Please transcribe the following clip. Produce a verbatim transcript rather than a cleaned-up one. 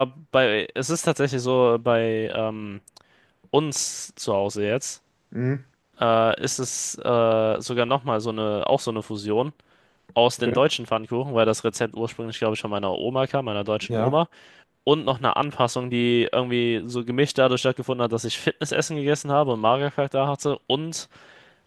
ab- bei, es ist tatsächlich so, bei ähm, uns zu Hause jetzt, Mhm. äh, ist es äh, sogar nochmal so eine, auch so eine Fusion aus den Okay. deutschen Pfannkuchen, weil das Rezept ursprünglich, glaube ich, von meiner Oma kam, meiner deutschen Ja. Oma. Und noch eine Anpassung, die irgendwie so gemischt dadurch stattgefunden hat, dass ich Fitnessessen gegessen habe und Magerquark da hatte. Und